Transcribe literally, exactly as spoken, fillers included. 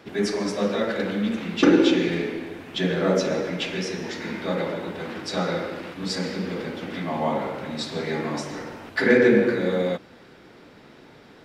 Veți constata că nimic din ceea ce generația principesei moștenitoare a făcut pentru țară nu se întâmplă pentru prima oară în istoria noastră. Credem că